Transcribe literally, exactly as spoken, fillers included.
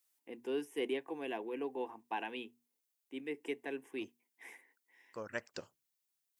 Entonces sería como el abuelo Gohan para mí. Dime qué tal fui. Correcto.